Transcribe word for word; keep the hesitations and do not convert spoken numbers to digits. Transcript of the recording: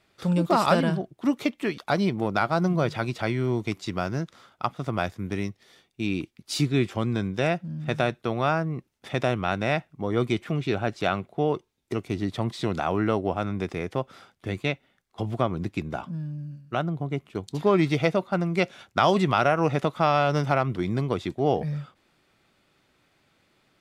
동령 그러니까 뜻 따라. 아니 뭐 그렇겠죠. 아니 뭐 나가는 거야 자기 자유겠지만은 앞서서 말씀드린 이 직을 줬는데 음. 세 달 동안 세 달 만에 뭐 여기에 충실하지 않고 이렇게 이제 정치적으로 나오려고 하는 데 대해서 되게 거부감을 느낀다라는 음. 거겠죠. 그걸 이제 해석하는 게 나오지 마라로 해석하는 사람도 있는 것이고 네.